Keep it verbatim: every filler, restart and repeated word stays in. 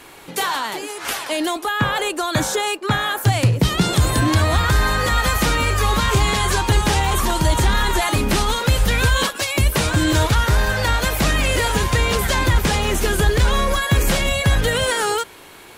God, ain't nobody gonna shake my faith. No, I'm not afraid. Throw my hands up in praise for the times that he pulled me through. No, I'm not afraid of the things that I face, 'cause I know what I've seen him do.